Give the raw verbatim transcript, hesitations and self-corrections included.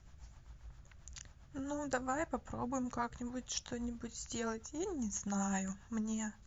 ну давай попробуем как нибудь что нибудь сделать я не знаю мне